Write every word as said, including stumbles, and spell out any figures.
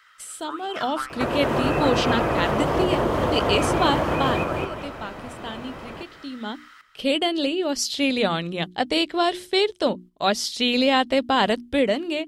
summer of cricket ਦੀ ਘੋਸ਼ਣਾ ਕਰ ਦਿੱਤੀ ਹੈ ਤੇ ਇਸ ਵਾਰ ਭਾਰਤੀ ਅਤੇ ਪਾਕਿਸਤਾਨੀ ਕ੍ਰਿਕਟ ਟੀਮਾਂ ਖੇਡਣ ਲਈ ਆਸਟ੍ਰੇਲੀਆ ਆਉਣਗੀਆਂ ਅਤੇ ਇੱਕ ਵਾਰ ਫਿਰ ਤੋਂ ਆਸਟ੍ਰੇਲੀਆ ਅਤੇ ਭਾਰਤ ਭਿੜਨਗੇ